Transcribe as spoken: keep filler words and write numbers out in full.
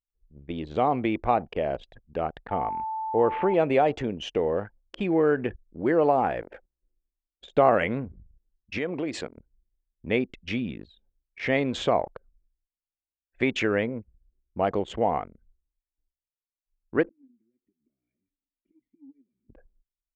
the zombie podcast dot com, or free on the iTunes Store, keyword We're Alive. Starring Jim Gleason, Nate Gies, Shane Salk. Featuring Michael Swan. Written